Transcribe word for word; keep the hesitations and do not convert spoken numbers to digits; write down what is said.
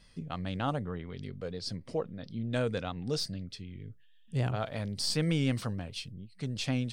I may not agree with you, but it's important that you know that I'm listening to you. Yeah. Uh, and send me information. You can change